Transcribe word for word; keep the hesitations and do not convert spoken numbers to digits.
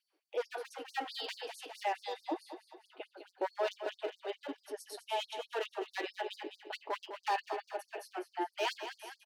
esto me siempre a mí difícil hacernos, porque como es nuestro momento, entonces eso me ha hecho por el contrario también me puede conectar con otras personas de antes.